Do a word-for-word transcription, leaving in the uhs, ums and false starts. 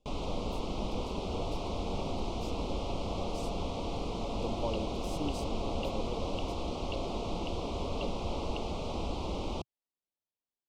De har en precis